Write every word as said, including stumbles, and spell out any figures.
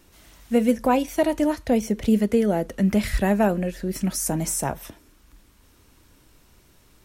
Fe fydd gwaith ar adeiladwaith y prif adeilad yn dechrau fewn yr wythnosau nesaf.